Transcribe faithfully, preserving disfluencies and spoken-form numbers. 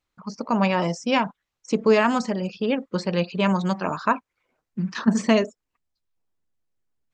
Justo como ella decía, si pudiéramos elegir, pues elegiríamos no trabajar. Entonces,